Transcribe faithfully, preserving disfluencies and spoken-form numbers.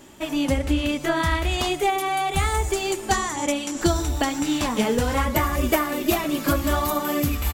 Hai divertito a ridere, a ti fare in compagnia. E allora dai, dai, vieni con noi.